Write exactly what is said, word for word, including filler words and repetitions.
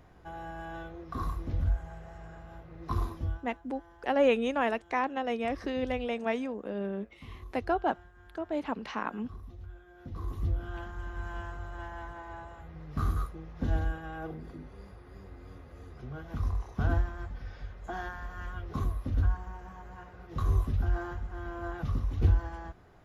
MacBook อะไรอย่างนี้หน่อยละกันอะไรเงี้ยคือเล็งๆไว้อยู่เออแต่ก็แบบก็ไปถามถาม